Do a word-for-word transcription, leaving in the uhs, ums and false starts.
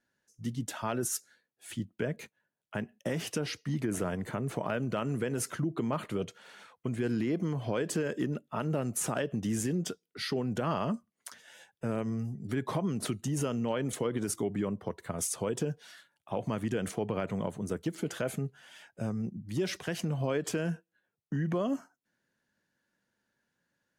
digitales Feedback ein echter Spiegel sein kann, vor allem dann, wenn es klug gemacht wird. Und wir leben heute in anderen Zeiten, die sind schon da. Ähm, willkommen zu dieser neuen Folge des Go Beyond Podcasts. Heute auch mal wieder in Vorbereitung auf unser Gipfeltreffen. Ähm, wir sprechen heute über